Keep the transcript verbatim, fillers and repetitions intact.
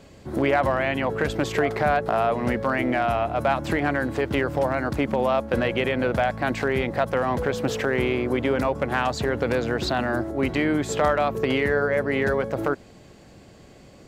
We have our annual Christmas tree cut uh, when we bring uh, about three hundred fifty or four hundred people up and they get into the backcountry and cut their own Christmas tree. We do an open house here at the Visitor Center. We do start off the year every year with the first